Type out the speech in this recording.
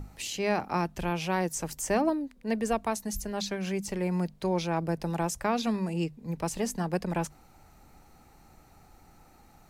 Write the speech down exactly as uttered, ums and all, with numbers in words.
вообще отражается в целом на безопасности наших жителей. Мы тоже об этом расскажем и непосредственно об этом расскажем.